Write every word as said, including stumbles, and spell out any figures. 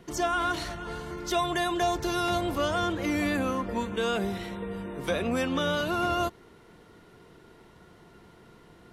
Cha, trong đêm đau thương vẫn yêu cuộc đời, vẹn nguyên mơ ước.